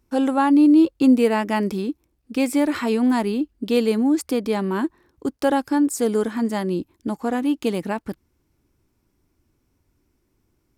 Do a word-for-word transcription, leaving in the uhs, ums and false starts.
हल्द्वानीनि इन्दिरा गान्धी गेजेर हायुंआरि गेलेमु स्टेडियामआ उत्तराखन्ड जोलुर हान्जानि नखरारि गेलेग्रा फोथार।